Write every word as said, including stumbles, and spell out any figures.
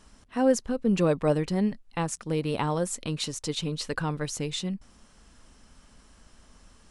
"How is Popenjoy, Brotherton?" asked Lady Alice, anxious to change the conversation.